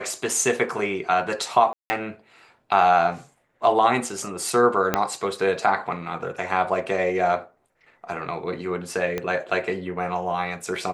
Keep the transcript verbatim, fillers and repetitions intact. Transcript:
specifically uh, the top ten uh, alliances in the server are not supposed to attack one another. They have like a, uh, I don't know what you would say, like like a U N alliance or something.